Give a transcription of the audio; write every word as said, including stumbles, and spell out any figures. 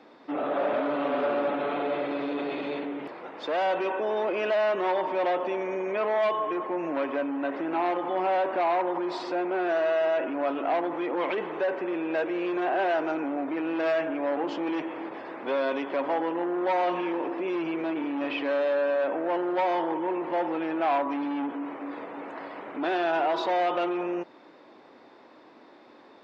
سابقوا إلى مغفرة من ربكم وجنة عرضها كعرض السماء والأرض أعدت للذين آمنوا بالله ورسله ذلك فضل الله يؤتيه من يشاء والله ذو الفضل العظيم. ما أصاب من